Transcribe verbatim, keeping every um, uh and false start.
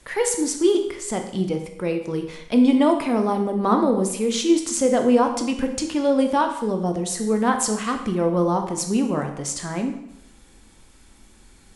"Christmas week," said Edith gravely. "And you know, Caroline, when Mamma was here, she used to say that we ought to be particularly thoughtful of others who were not so happy or well off as we were at this time."